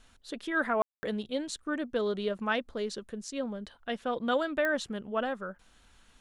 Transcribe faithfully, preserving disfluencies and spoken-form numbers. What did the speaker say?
Secure, however, in the inscrutability of my place of concealment, I felt no embarrassment whatever.